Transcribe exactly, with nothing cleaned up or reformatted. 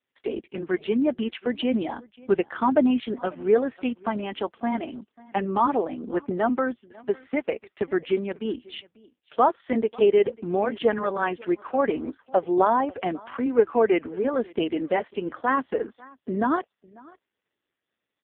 estate in Virginia Beach, Virginia, with a combination of real estate financial planning and modeling with numbers specific to Virginia Beach, plus syndicated, more generalized recordings of live and pre-recorded real estate investing classes, not